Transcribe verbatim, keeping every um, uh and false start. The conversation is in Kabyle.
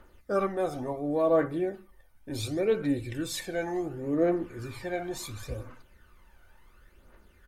Arma d Newwara-agi, yezmer ad yeglu s kra n wuguren di kra n yisebtar.